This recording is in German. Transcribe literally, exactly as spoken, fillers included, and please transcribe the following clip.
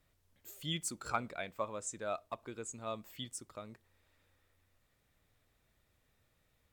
viel zu krank einfach, was sie da abgerissen haben. Viel zu krank.